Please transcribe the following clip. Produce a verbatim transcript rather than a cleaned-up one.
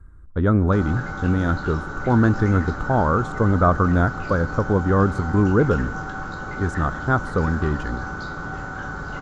A young lady, in the act of tormenting a guitar strung about her neck by a couple of yards of blue ribbon, is not half so engaging.